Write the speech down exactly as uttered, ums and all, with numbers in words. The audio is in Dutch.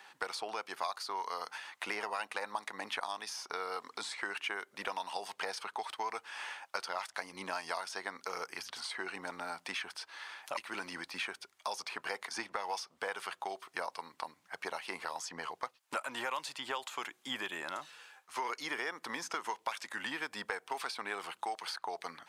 Bij de solder heb je vaak zo uh, kleren waar een klein mankementje aan is, uh, een scheurtje die dan aan halve prijs verkocht worden. Uiteraard kan je niet na een jaar zeggen, uh, er zit een scheur in mijn uh, t-shirt, ja. ik wil een nieuwe t-shirt. Als het gebrek zichtbaar was bij de verkoop, ja, dan, dan heb je daar geen garantie meer op. Hè. Ja, en die garantie die geldt voor iedereen, hè? Voor iedereen, tenminste voor particulieren die bij professionele verkopers kopen.